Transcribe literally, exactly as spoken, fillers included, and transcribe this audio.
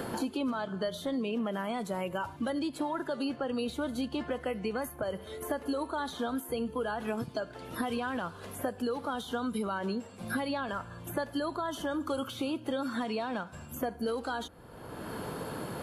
जी के मार्गदर्शन में मनाया जाएगा। बंदी छोड़ कबीर परमेश्वर जी के प्रकट दिवस पर सतलोक आश्रम सिंहपुरा रोहतक हरियाणा, सतलोक आश्रम भिवानी हरियाणा, सतलोक आश्रम कुरुक्षेत्र हरियाणा, सतलोक आश्रम